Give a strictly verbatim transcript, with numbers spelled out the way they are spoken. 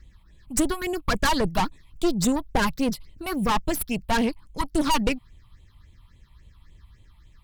ਜਦੋਂ ਮੈਨੂੰ ਪਤਾ ਲੱਗਾ ਕੀ ਜੋ ਪੈਕੇਜ ਮੈਂ ਵਾਪਸ ਕੀਤਾ ਹੈ ਉਹ ਤੁਹਾਡੇ